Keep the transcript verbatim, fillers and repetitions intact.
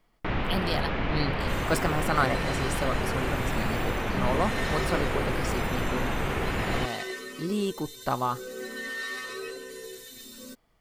En vielä. Mm. Koska mä sanoin, että siis se oli, se oli vähän sellainen niin nolo, mutta se oli kuitenkin siitä niin kuin, äh, liikuttava